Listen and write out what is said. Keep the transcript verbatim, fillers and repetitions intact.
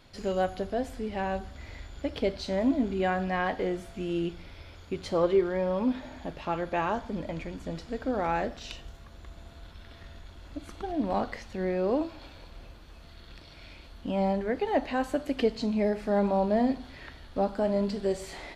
To the left of us we have the kitchen, and beyond that is the utility room, a powder bath, and entrance into the garage. Let's go and walk through. And we're going to pass up the kitchen here for a moment, walk on into this